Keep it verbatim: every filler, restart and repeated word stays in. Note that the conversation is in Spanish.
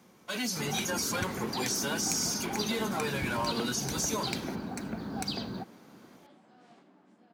Varias medidas fueron propuestas que pudieron haber agravado la situación.